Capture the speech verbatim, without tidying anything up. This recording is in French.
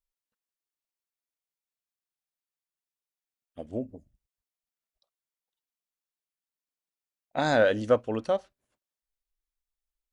Ah bon? Ah, elle y va pour le taf?